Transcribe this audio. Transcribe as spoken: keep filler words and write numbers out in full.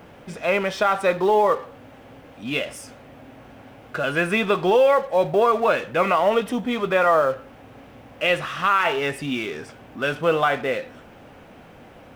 He's aiming shots at Glorb. Yes. Because it's either Glorb or Boy What. Them the only two people that are as high as he is. Let's put it like that.